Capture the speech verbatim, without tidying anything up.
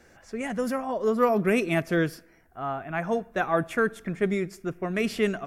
So yeah, those are all those are all great answers, uh, and I hope that our church contributes to the formation of